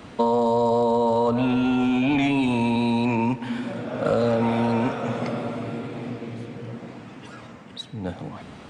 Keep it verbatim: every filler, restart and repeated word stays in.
آمين. آمين. بسم الله الرحمن الرحيم.